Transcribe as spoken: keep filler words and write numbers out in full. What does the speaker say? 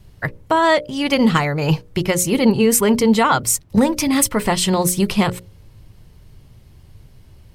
But you didn't hire me because you didn't use LinkedIn Jobs. LinkedIn has professionals you can't